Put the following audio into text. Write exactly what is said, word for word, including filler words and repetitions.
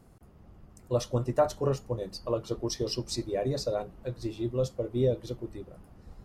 Les quantitats corresponents a l'execució subsidiària seran exigibles per via executiva.